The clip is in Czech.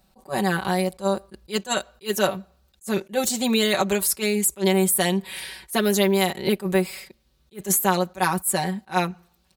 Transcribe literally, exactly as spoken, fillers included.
spokojená a je to, je to, je to do určitý míry obrovský splněný sen. Samozřejmě jako bych, je to stále práce a